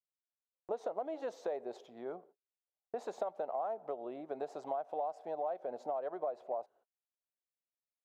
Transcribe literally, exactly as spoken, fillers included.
Listen, let me just say this to you. This is something I believe, and this is my philosophy in life, and it's not everybody's philosophy.